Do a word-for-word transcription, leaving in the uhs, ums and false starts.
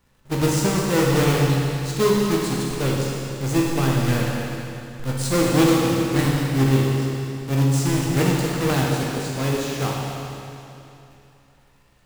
For the silver range still keeps its place as if by merit, but so willingly wrenched it is that it seems ready to collapse at the slightest shock.